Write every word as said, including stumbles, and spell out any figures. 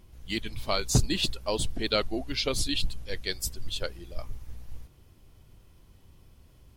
Jedenfalls nicht aus pädagogischer Sicht, ergänzte Michaela.